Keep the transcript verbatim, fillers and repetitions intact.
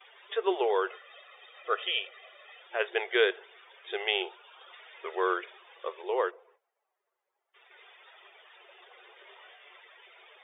to the Lord, for he has been good to me. The word of the Lord.